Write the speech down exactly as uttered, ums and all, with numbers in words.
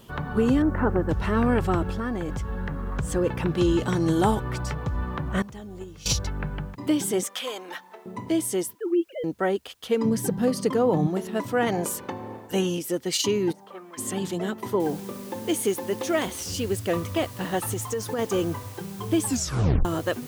We uncover the power of our planet so it can be unlocked and unleashed. This is Kim. This is the weekend break Kim was supposed to go on with her friends. These are the shoes Kim was saving up for. This is the dress she was going to get for her sister's wedding. This is the car that